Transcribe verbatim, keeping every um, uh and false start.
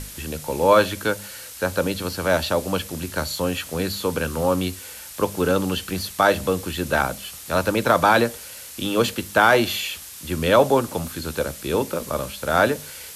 ginecológica. Certamente você vai achar algumas publicações com esse sobrenome procurando nos principais bancos de dados. Ela também trabalha em hospitais de Melbourne como fisioterapeuta, lá na Austrália,